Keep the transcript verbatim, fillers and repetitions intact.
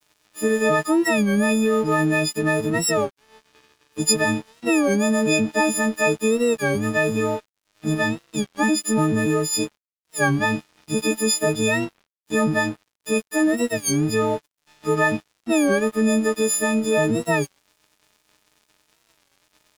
今回の内容を案内してまいりましょう。いちばん、せんななねん第さん回定例会の概要。にばん、一般質問の様子。さんばん、自決した議案。よんばん、結果が出た心情。ごばん、せんろくねん度決算議案理解。